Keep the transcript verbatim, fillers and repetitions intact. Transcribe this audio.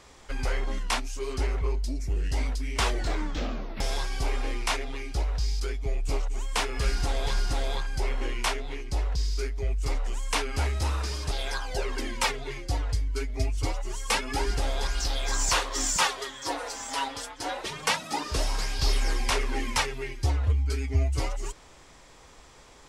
Man, we looser than a goose when he be on the when they hit me, they gon' touch the ceiling. When they hit me, they gon' touch the ceiling. When they hit me, they gon' touch the ceiling. When they hit me, hit me, they gon' touch the